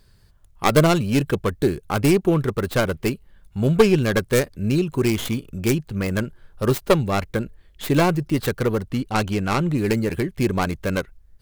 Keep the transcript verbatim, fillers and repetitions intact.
அதனால் ஈர்க்கப்பட்டு அதேபோன்ற பிரச்சாரத்தை மும்பையில் நடத்த Neil Qureshi, Keith Menon, Rustom warden, Shiladitya சக்கரவர்த்தி ஆகிய நான்கு இளைஞர்கள் தீர்மானித்தனர்.